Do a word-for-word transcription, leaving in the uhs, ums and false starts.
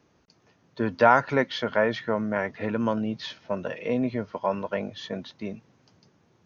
De dagelijkse reiziger merkt helemaal niets van de enige verandering sindsdien.